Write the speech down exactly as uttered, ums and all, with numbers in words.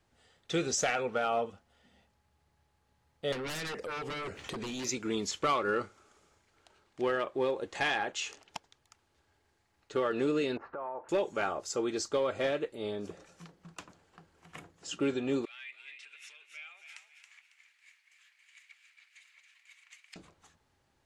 to the saddle valve and ran it over to the Easy Green sprouter, where it will attach to our newly installed float valve. So we just go ahead and screw the new line into the float valve.